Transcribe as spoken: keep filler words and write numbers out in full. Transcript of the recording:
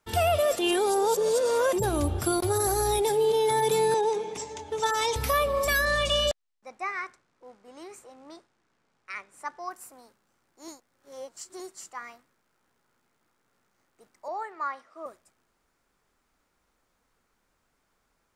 The dad who believes in me and supports me each time with all my heart.